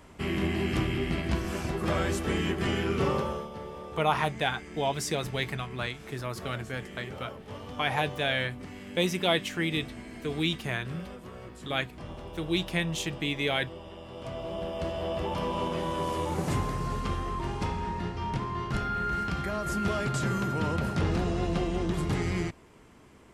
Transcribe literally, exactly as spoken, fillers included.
But I had that, well, obviously I was waking up late because I was going to bed late, but I had the, basically I treated the weekend, like the weekend should be the idea. God's light to